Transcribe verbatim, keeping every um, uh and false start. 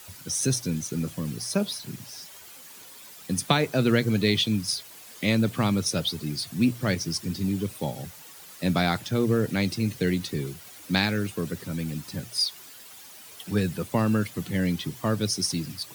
assistance in the form of subsidies. In spite of the recommendations and the promised subsidies, wheat prices continued to fall, and by October nineteen thirty-two, matters were becoming intense, with the farmers preparing to harvest the season's